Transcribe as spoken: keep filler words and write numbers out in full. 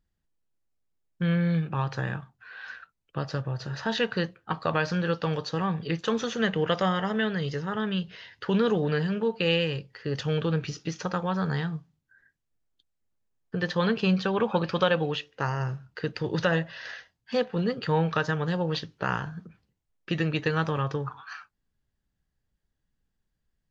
음, 맞아요. 맞아, 맞아. 사실 그, 아까 말씀드렸던 것처럼 일정 수준에 도달하면은 이제 사람이 돈으로 오는 행복의 그 정도는 비슷비슷하다고 하잖아요. 근데 저는 개인적으로 거기 도달해보고 싶다. 그 도달해보는 경험까지 한번 해보고 싶다. 비등비등 하더라도.